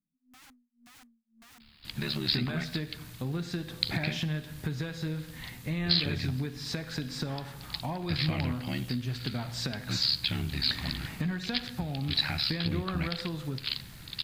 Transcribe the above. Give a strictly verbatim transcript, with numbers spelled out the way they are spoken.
It is really simple. Domestic, illicit, passionate, okay. possessive, and as with sex itself, always more point. than just about sex. Let's turn this corner. In her sex poem, Van Doren wrestles with